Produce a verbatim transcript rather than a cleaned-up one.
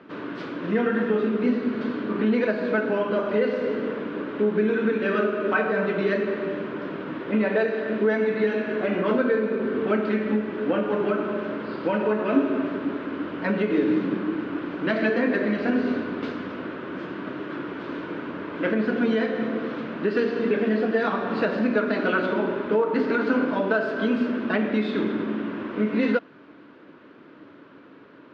Neonatization is to clinical assessment from the face to bilirubin level five M G D L in adult two M G D L and normal value zero point three to one point one, one point one M G D L. Next लेते हैं definitions. Definition में ये है, जैसे इसकी definition जो है हम इसे असेस करते हैं कलर्स को, तो discolouration of the skins and tissue increase the